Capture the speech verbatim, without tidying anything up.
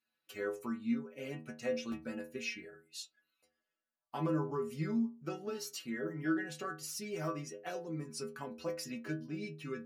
care for you and potentially beneficiaries. I'm going to review the list here, and you're going to start to see how these elements of complexity could lead to a